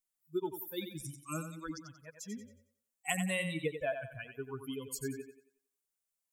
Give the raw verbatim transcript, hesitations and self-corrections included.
little thief is the only reason I kept you. And then you get that, okay, the reveal too that